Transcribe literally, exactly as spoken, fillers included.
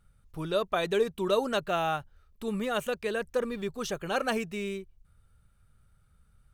फुलं पायदळी तुडवू नका! तुम्ही असं केलंत तर मी विकू शकणार नाही ती!